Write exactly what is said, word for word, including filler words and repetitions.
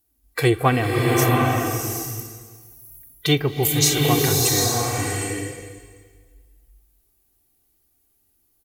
可以换两个部分。第一个部分是观感觉。